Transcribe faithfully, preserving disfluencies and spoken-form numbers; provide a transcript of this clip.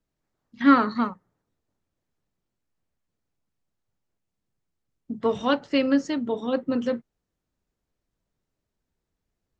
हाँ हाँ। बहुत फेमस है, बहुत मतलब।